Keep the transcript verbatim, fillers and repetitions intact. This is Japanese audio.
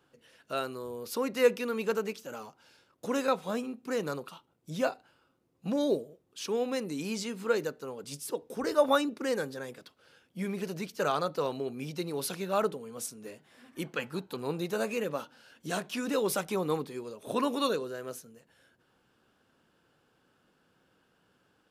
あのそういった野球の見方できたら、これがファインプレーなのか、いやもう正面でイージーフライだったのが実はこれがファインプレーなんじゃないかという見方できたら、あなたはもう右手にお酒があると思いますんで、一杯グッと飲んでいただければ、野球でお酒を飲むということはこのことでございますんで。